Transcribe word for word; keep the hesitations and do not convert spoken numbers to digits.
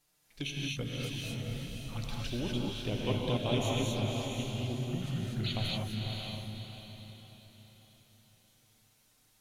Hat Tod, der Gott der Weisheit, die Hieroglyphen geschaffen.